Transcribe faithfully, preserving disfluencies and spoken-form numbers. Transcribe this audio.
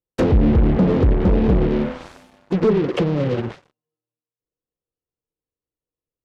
Good game.